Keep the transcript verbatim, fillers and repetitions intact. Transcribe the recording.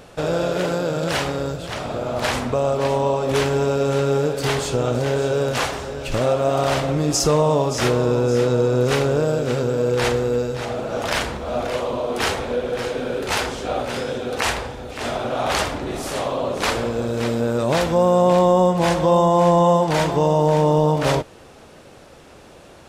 برای شه کرم می سازه آقا آقا آقا